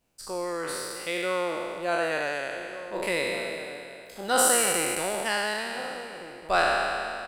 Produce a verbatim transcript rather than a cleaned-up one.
scores, Halo, yada yada yada. Okay, I'm not saying they don't have it, but